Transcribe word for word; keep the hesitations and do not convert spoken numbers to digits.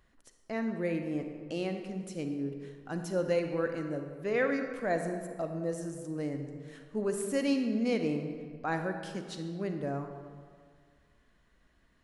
and radiant. Anne continued until they were in the very presence of Missus Lynde, who was sitting knitting by her kitchen window.